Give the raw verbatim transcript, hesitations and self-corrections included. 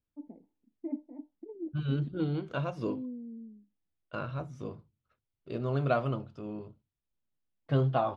Ok. Uhum, arrasou. Hum, Arrasou. Eu não lembrava, não, que tu cantava.